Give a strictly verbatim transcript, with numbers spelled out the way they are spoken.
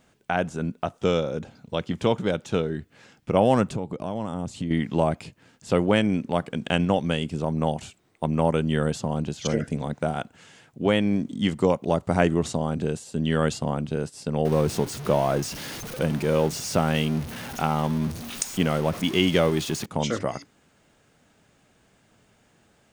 adds an, a third. Like you've talked about two, but I want to talk. I want to ask you, like, so when, like, and, and not me because I'm not, I'm not a neuroscientist or sure. anything like that. When you've got like behavioural scientists and neuroscientists and all those sorts of guys and girls saying, um, you know, like the ego is just a construct. Sure.